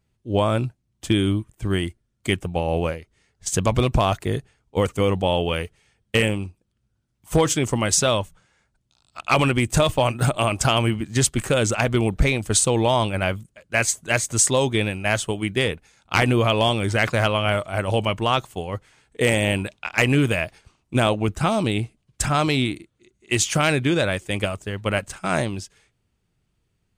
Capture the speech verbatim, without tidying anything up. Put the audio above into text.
One, two, three, get the ball away. Step up in the pocket or throw the ball away. And fortunately for myself, I'm going to be tough on on Tommy just because I've been with Peyton for so long, and I've that's that's the slogan, and that's what we did. I knew how long, exactly how long I, I had to hold my block for, and I knew that. Now, with Tommy, Tommy is trying to do that, I think, out there, but at times